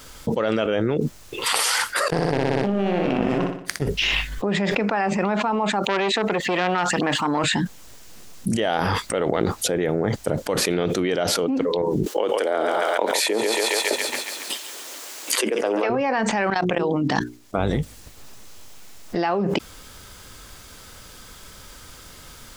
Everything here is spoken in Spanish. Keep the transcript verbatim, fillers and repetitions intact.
por andar desnudo. Pues es que para hacerme famosa por eso prefiero no hacerme famosa. Ya, pero bueno, sería un extra por si no tuvieras otro otra opción. Sí, que tal. Te voy a lanzar una pregunta. Vale. La última.